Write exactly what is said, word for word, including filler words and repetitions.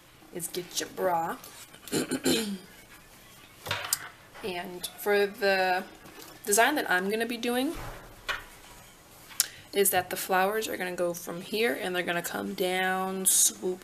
is get your bra. And for the design that I'm going to be doing is that the flowers are going to go from here and they're going to come down, swoop